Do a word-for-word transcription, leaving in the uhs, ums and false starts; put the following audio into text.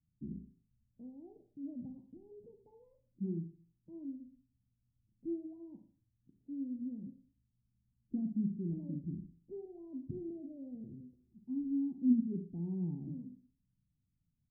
और वो बैटमैन के तरह um कीला चीज है। क्या चीज कीला चीज है? कीला बुमरैंग। हाँ उनके पास